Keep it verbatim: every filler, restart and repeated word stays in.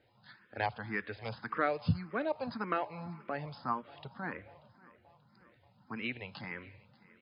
And after he had dismissed the crowds, he went up into the mountain by himself to pray. When evening came,